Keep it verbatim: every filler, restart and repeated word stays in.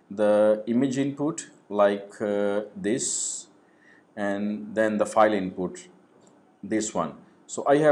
the image input like uh, this, and then the file input, this one. So I have